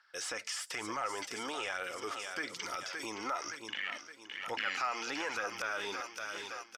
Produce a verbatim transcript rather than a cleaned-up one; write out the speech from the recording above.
sex timmar, om inte mer, av uppbyggnad innan. Och att handlingen där, där inne, där inne